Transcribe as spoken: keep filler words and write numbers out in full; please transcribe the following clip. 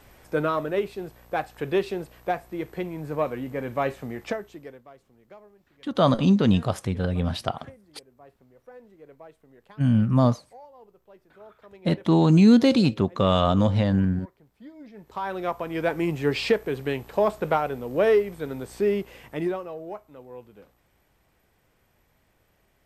denominations, that's traditions, that's the opinions of others. You get advice from your church, you get advice from your government. ちょっとあのインドに行かせていただきました。うん、まあ、えっと、ニューデリーとかあの辺。piling up on you, that means your ship is being tossed about in the waves and in the sea, and you don't know what in the world to do.